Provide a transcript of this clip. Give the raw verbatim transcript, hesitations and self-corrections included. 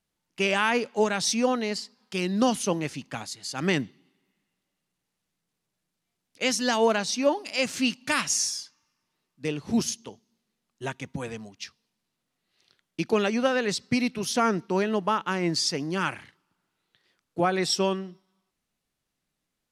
que hay oraciones que no son eficaces. Amén. Es la oración eficaz del justo la que puede mucho. Y con la ayuda del Espíritu Santo, Él nos va a enseñar cuáles son